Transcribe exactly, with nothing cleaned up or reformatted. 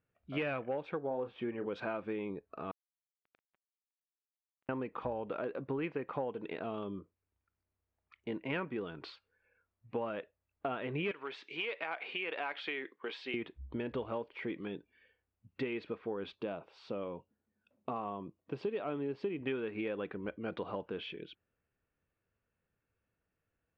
Yeah, Walter Wallace Junior was having uh, family called, I believe they called an um, an ambulance, but uh, and he had re- he he had actually received mental health treatment days before his death. So um, the city, I mean, the city knew that he had like a me- mental health issues.